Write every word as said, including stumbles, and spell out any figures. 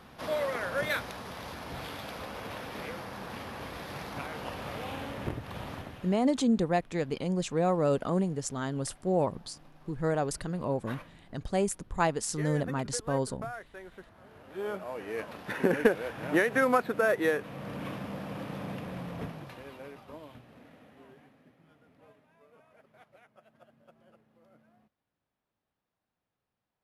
Forerunner, hurry up! The managing director of the English Railroad owning this line was Forbes, who heard I was coming over and placed the private saloon yeah, at my disposal. Yeah. Oh yeah. You ain't doing much with that yet.